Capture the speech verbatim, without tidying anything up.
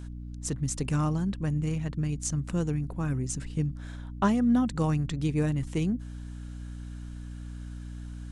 said Mister Garland, when they had made some further inquiries of him. "I am not going to give you anything.